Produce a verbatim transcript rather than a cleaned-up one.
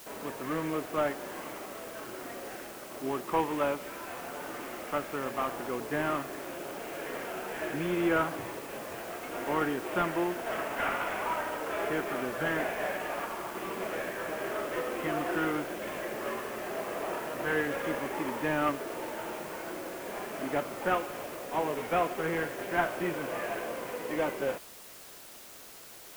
what the room looks like. Ward Kovalev, compressor about to go down. Media already assembled here for the event. Camera crews, various people seated down. You got the belts, all of the belts right here, strap season. You got the